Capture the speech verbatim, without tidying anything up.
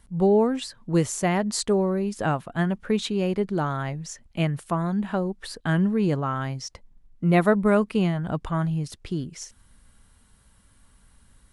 Bores with sad stories of unappreciated lives and fond hopes unrealized never broke in upon his peace.